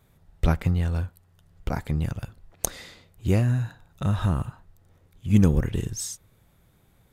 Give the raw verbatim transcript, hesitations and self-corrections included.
Black and yellow, black and yellow. Yeah, uh-huh. You know what it is.